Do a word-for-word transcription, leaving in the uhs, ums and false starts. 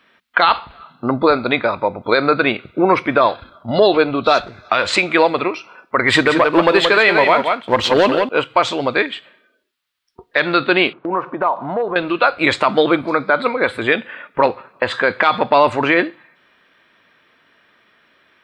cap, no en podem tenir cada poble, podem de tenir un hospital molt ben dotat a cinc quilòmetres, perquè si també, el mateix que dèiem abans, a Barcelona es passa el mateix. Hem de tenir un hospital molt ben dotat i estar molt ben connectats amb aquesta gent, però és que cap a Palafrugell